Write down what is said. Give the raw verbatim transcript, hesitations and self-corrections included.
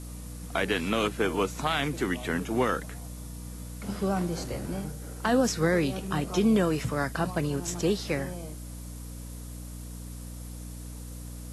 I didn't know if it was time to return to work. I was worried. I didn't know if our company would stay here.